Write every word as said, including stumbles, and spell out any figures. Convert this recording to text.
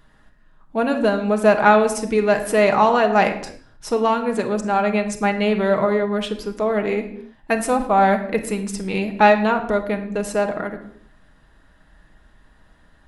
One of them was that I was to be let say all I liked, so long as it was not against my neighbor or your worship's authority, and so far, it seems to me, I have not broken the said article.